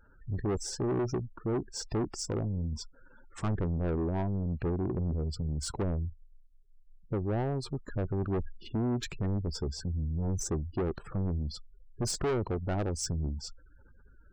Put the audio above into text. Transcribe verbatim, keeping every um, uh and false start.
into a series of great state salons, fronting their long and dirty windows in the square. The walls were covered with huge canvases in massive gilt frames, historical battle scenes,